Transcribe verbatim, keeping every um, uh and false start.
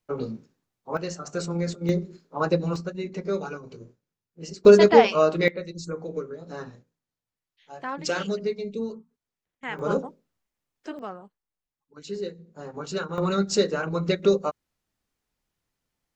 নেই। আমাদের স্বাস্থ্যের সঙ্গে সঙ্গে আমাদের মনস্তাত্ত্বিক দিক থেকেও ভালো হতে হবে। বিশেষ করে দেখো, সেটাই। আহ, তুমি একটা জিনিস লক্ষ্য করবে, হ্যাঁ, আর তাহলে কি? যার মধ্যে কিন্তু, হ্যাঁ, হ্যাঁ, বলো। বলো, তুমি বলো। বলছি যে, হ্যাঁ, বলছি যে আমার মনে হচ্ছে যার মধ্যে একটু